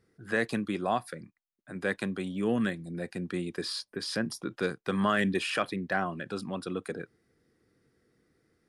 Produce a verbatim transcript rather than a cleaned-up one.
there can be laughing, and there can be yawning, and there can be this this sense that the, the mind is shutting down. It doesn't want to look at it.